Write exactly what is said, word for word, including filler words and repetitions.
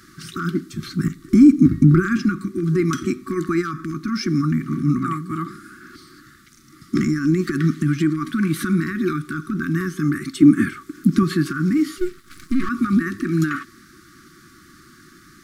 Stavit ću sve. I brašno, ovdje ima koliko ja potrošim, onoliko. Ja nikad u životu nisam merila, tako da ne znam reći meru. To se zamesi i odmah metem na